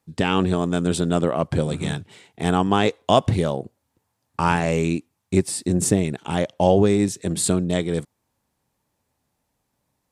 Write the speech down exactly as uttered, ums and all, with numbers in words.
downhill, and then there's another uphill again. And on my uphill, I it's insane. I always am so negative.